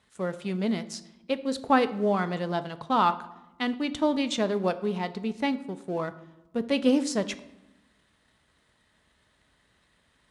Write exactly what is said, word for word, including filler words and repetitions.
For a few minutes it was quite warm at eleven o'clock, and we told each other what we had to be thankful for, but they gave such